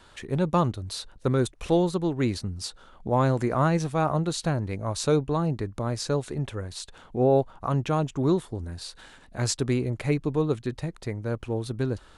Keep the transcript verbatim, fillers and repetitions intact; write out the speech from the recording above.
in abundance the most plausible reasons, while the eyes of our understanding are so blinded by self-interest or unjudged wilfulness as to be incapable of detecting their plausibility.